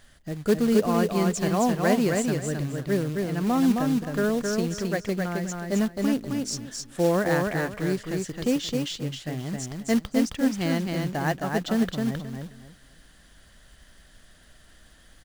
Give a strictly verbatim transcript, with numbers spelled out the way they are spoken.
A goodly, a goodly audience had already assembled in the room, and among them the girl seemed to recognize an acquaintance, for after a brief hesitation she advanced and placed her hand in that of a gentleman.